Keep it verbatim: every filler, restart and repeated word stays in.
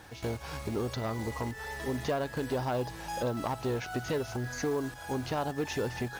in Unterrang bekommen. Und ja, da könnt ihr halt, ähm, habt ihr spezielle Funktionen. Und ja, da wünsche ich euch viel